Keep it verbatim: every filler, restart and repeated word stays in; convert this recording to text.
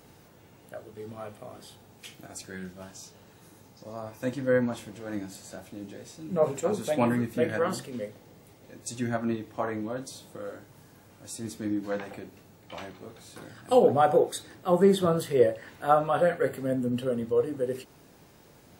That would be my advice. That's great advice. Well, uh, thank you very much for joining us this afternoon, Jason. Not at all. I was just thank wondering you, if you thank had. Thank you for asking me. Did you have any parting words for our students, maybe where they could buy books? Or oh, my books. Oh, these ones here. Um, I don't recommend them to anybody, but if